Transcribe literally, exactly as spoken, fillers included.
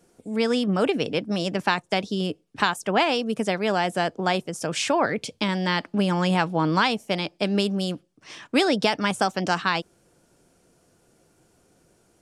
really motivated me, the fact that he passed away, because I realized that life is so short and that we only have one life. And it, it made me really get myself into high